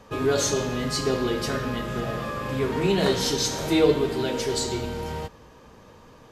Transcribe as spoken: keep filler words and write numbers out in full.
You wrestle in the N C double A tournament, the, the arena is just filled with electricity.